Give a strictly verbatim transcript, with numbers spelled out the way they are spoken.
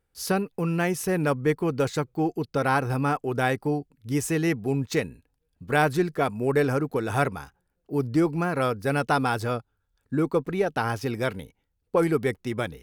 सन् उन्नाइस सय नब्बेको दशकको उत्तरार्धमा उदाएको गिसेले बुन्डचेन ब्राजिलका मोडेलहरूको लहरमा उद्योगमा र जनतामाझ लोकप्रियता हासिल गर्ने पहिलो व्यक्ति बने।